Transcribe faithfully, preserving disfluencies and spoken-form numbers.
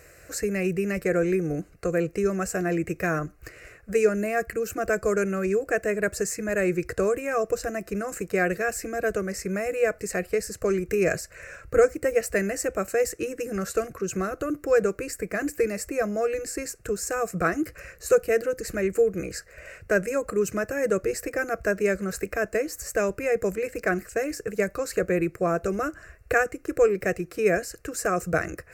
Είναι η Ντίνα Κερολίμου, το δελτίο μας αναλυτικά. Δύο νέα κρούσματα κορονοϊού κατέγραψε σήμερα η Βικτόρια, όπως ανακοινώθηκε αργά σήμερα το μεσημέρι από τις αρχές της πολιτείας. Πρόκειται για στενές επαφές ήδη γνωστών κρουσμάτων που εντοπίστηκαν στην εστία μόλυνσης του South Bank, στο κέντρο της Μελβούρνης. Τα δύο κρούσματα εντοπίστηκαν από τα διαγνωστικά τεστ, στα οποία υποβλήθηκαν χθες διακόσια περίπου άτομα, κάτοικοι πολυκατοικίας του South Bank.